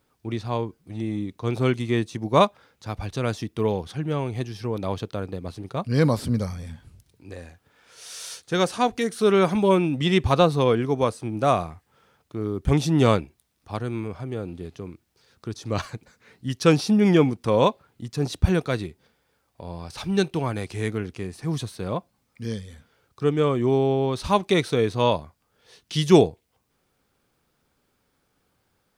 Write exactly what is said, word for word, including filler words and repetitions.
우리 사업 이 건설기계 지부가 자 발전할 수 있도록 설명해 주시러 나오셨다는데 맞습니까? 네, 맞습니다. 예. 네, 제가 사업계획서를 한번 미리 받아서 읽어보았습니다. 그 병신년 발음하면 이제 좀 그렇지만 이천십육 년부터 이천십팔 년까지 어, 삼 년 동안의 계획을 이렇게 세우셨어요. 예, 예. 그러면 요 사업계획서에서 기조